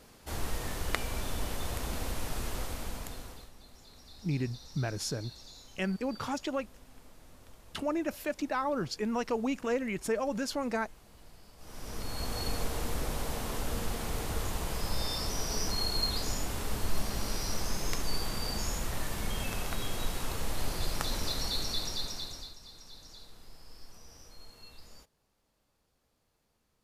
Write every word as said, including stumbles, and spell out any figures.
needed medicine, and it would cost you like twenty to fifty dollars. And like a week later, you'd say, oh, this one got...